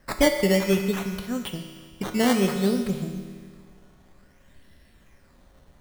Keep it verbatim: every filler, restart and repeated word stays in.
That's because they disencounter. This man is known to him.